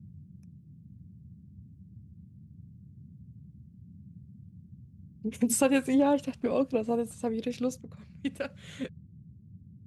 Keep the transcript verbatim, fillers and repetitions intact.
Das hat jetzt, ja, ich dachte mir auch, das hat jetzt, das habe ich richtig Lust bekommen wieder.